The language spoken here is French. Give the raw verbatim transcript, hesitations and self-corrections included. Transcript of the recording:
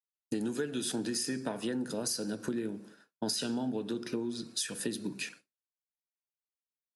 Des nouvelles de son décès parviennent grâce à Napoléon, ancien membre d'Outlaws sur Facebook.